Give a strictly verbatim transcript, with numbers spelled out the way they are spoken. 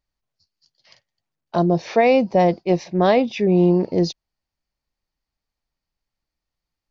I'm afraid that if my dream is